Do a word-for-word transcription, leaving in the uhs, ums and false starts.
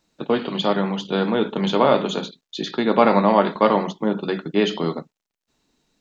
ja toitumisharjumuste mõjutamise vajadusest, siis kõige parem on avalikku arvamust mõjutada ikkagi eeskujuga.